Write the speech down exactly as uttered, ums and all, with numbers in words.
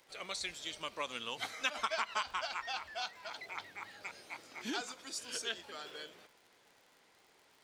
I must introduce my brother-in-law. As a Bristol City fan then,